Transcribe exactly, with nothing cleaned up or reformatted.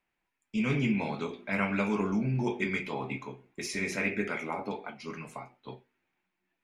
In ogni modo era un lavoro lungo e metodico, e se ne sarebbe parlato a giorno fatto.